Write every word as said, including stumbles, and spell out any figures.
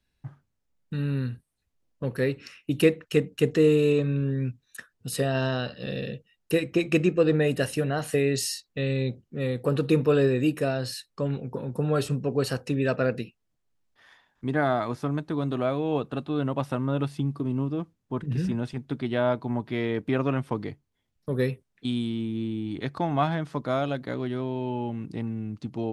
Mm, ok. ¿Y qué, qué- qué te, mm, o sea, eh, qué, qué- qué tipo de meditación haces? Eh, eh, ¿cuánto tiempo le dedicas? ¿Cómo, cómo- cómo es un poco esa actividad para ti? Mira, usualmente cuando lo hago trato de no pasarme de los cinco minutos porque si Ujú. no siento que ya como que pierdo el enfoque. Ok. Y es como más enfocada la que hago yo en tipo